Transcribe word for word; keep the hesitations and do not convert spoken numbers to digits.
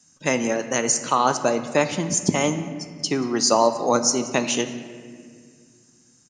Pneumonia that is caused by infections tend to resolve once the infection